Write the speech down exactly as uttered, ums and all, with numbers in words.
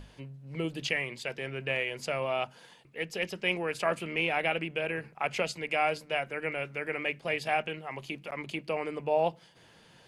move the chains at the end of the day. And so uh, it's it's a thing where it starts with me. I got to be better. I trust in the guys that they're gonna they're gonna make plays happen. I'm gonna keep I'm gonna keep throwing in the ball.